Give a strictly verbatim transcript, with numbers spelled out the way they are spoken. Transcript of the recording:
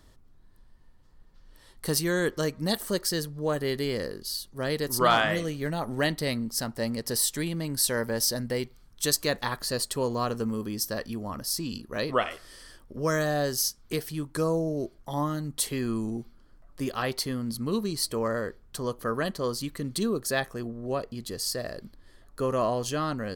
Because you're like Netflix is what it is, right? It's right. not really, you're not renting something. It's a streaming service, and they just get access to a lot of the movies that you want to see, right? Right. Whereas if you go on to the iTunes movie store to look for rentals, you can do exactly what you just said. Go to all genre,